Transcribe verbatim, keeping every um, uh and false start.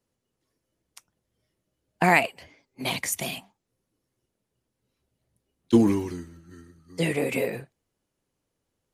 All right. Next thing. Do, do, do. Do, do, do.